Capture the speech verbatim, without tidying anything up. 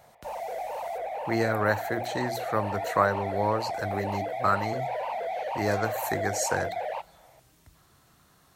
We are refugees from the tribal wars and we need money, the other figure said.